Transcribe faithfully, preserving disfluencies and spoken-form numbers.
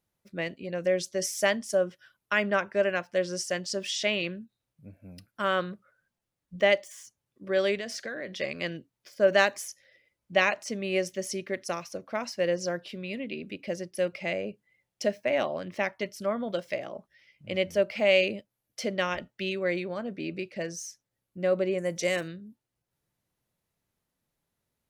you know, there's this sense of I'm not good enough. There's a sense of shame. Mm-hmm. Um, that's really discouraging. And so that's, that to me is the secret sauce of CrossFit, is our community, because it's okay to fail. In fact, it's normal to fail, mm-hmm. and it's okay to not be where you want to be, because nobody in the gym